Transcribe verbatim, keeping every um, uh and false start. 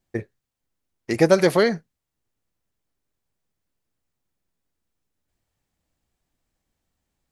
Sí. ¿Y qué tal te fue?